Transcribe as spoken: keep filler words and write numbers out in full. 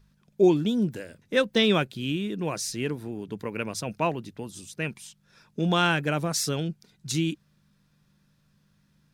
Olinda. Eu tenho aqui no acervo do programa São Paulo de Todos os Tempos uma gravação de